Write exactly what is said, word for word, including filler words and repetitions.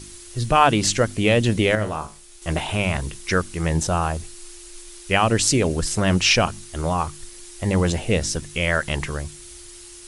His body struck the edge of the airlock, and a hand jerked him inside. The outer seal was slammed shut and locked, and there was a hiss of air entering.